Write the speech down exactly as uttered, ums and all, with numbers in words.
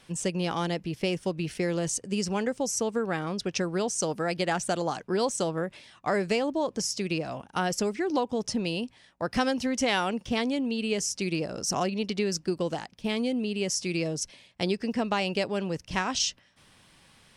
insignia on it. Be faithful, be fearless. These wonderful silver rounds, which are real silver, I get asked that a lot, real silver, are available at the studio. Uh, so if you're local to me or coming through town, Canyon Media Studios, all you need to do is Google that, Canyon Media Studios, and you can come by and get one with cash